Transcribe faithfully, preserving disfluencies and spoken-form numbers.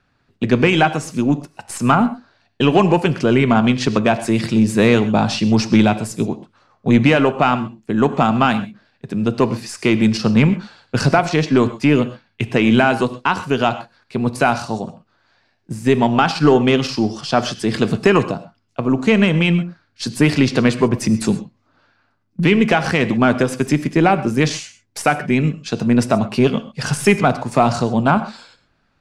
לגבי עילת הסבירות עצמה, אלרון באופן כללי מאמין שבג"ץ צריך להיזהר בשימוש בעילת הסבירות. הוא הביע לא פעם ולא פעמיים את עמדתו בפסקי דין שונים, וכתב שיש להותיר את העילה הזאת אך ורק כמוצא אחרון. זה ממש לא אומר שהוא חשב שצריך לבטל אותה, אבל הוא כן האמין שצריך להשתמש בו בצמצום. ואם ניקח דוגמה יותר ספציפית אלעד, אז יש פסק דין שאתה מן הסתם מכיר, יחסית מהתקופה האחרונה,